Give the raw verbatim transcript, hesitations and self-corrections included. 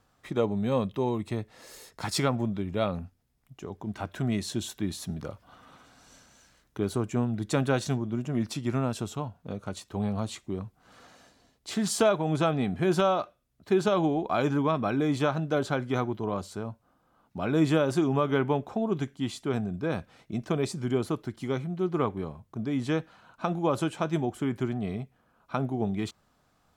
피다 보면 또 이렇게 같이 간 분들이랑 조금 다툼이 있을 수도 있습니다. 그래서 좀 늦잠 자시는 분들은 좀 일찍 일어나셔서 같이 동행하시고요. 칠사공삼 님, 회사 퇴사 후 아이들과 말레이시아 한 달 살기 하고 돌아왔어요. 말레이시아에서 음악 앨범 콩으로 듣기 시도했는데 인터넷이 느려서 듣기가 힘들더라고요. 근데 이제 한국 와서 차디 목소리 들으니 한국 온 게